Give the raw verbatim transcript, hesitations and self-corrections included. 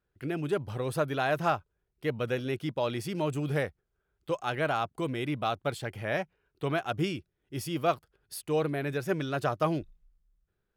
نے مجھے بھروسا دلایا تھا کہ بدلنے کی پالیسی موجود ہے، تو اگر آپ کو میری بات پر شک ہے تو میں ابھی اسی وقت اسٹور مینیجر سے ملنا چاہتا ہوں۔